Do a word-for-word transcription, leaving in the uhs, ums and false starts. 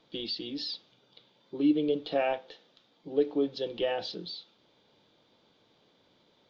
species, leaving intact liquids and gases.